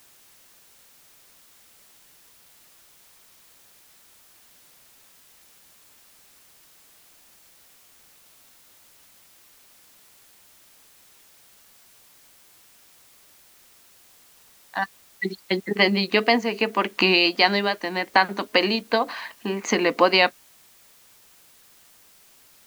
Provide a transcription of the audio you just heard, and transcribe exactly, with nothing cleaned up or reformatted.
Ah, ya ya entendí. Yo pensé que porque ya no iba a tener tanto pelito, l se le podía